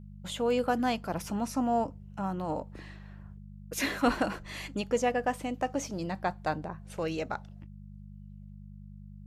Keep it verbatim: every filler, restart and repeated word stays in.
醤油がないからそもそもあの肉じゃがが選択肢になかったんだ、そういえば。